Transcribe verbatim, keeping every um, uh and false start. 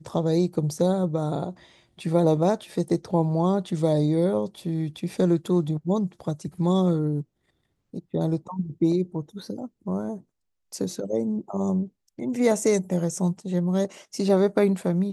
travailler comme ça, bah, tu vas là-bas, tu fais tes trois mois, tu vas ailleurs, tu, tu fais le tour du monde pratiquement euh, et tu as le temps de payer pour tout ça. Ouais, ce serait une, euh, une vie assez intéressante. J'aimerais, si j'avais pas une famille,